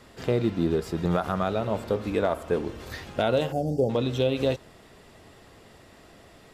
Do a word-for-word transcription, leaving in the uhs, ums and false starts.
خیلی دیر رسیدیم و عملا آفتاب دیگه رفته بود. برای همین دنبال جایی گشت